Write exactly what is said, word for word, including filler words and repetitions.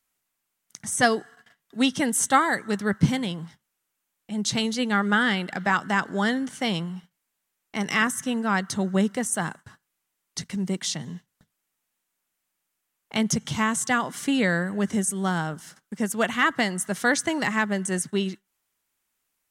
So we can start with repenting and changing our mind about that one thing and asking God to wake us up to conviction and to cast out fear with his love. Because what happens, the first thing that happens is we